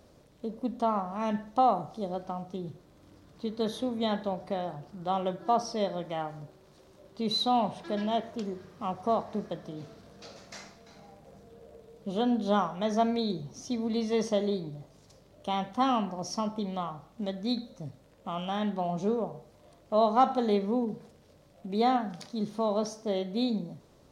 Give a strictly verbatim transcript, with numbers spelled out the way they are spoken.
écoutant un pas qui retentit. Tu te souviens ton cœur, dans le passé regarde. Tu songes que n'est-il encore tout petit. Jeunes gens, mes amis, si vous lisez ces lignes, qu'un tendre sentiment me dicte en un bonjour, oh rappelez-vous bien qu'il faut rester digne